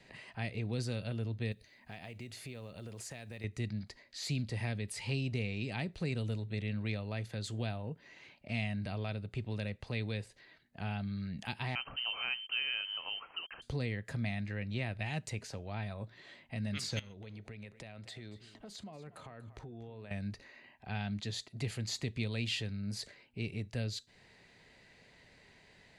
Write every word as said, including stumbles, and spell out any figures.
I, it was a, a little bit, I, I did feel a little sad that it didn't seem to have its heyday. I played a little bit in real life as well, and a lot of the people that I play with, um, I, I player commander, and yeah, that takes a while. And then so when you bring it down to a smaller card pool and um, just different stipulations, it, it does